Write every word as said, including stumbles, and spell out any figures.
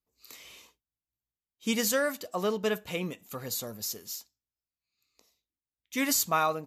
He deserved a little bit of payment for his services. Judas smiled and